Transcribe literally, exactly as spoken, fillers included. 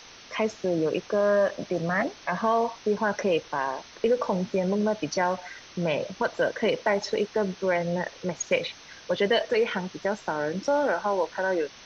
开始有一个 demand， 然后计划可以把一个空间弄得比较美，或者可以带出一个 brand message。我觉得这一行比较少人做，然后我看到有